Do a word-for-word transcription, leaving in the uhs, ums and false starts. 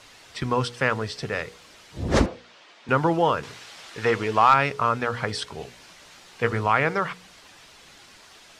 to most families today. Number one, they rely on their high school. They rely on their